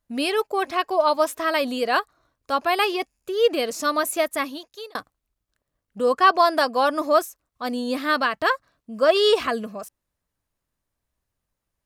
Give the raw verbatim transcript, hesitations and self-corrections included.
मेरो कोठाको अवस्थालाई लिएर तपाईँलाई यति धेर समस्या चाहिँ किन? ढोका बन्द गर्नुहोस् अनि यहाँबाट गइहाल्नुहोस्।